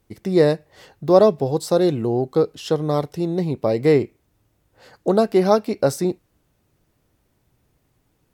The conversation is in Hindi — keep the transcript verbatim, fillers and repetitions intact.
लिखती है द्वारा बहुत सारे लोग शरणार्थी नहीं पाए गए। उन्होंने कहा कि असीं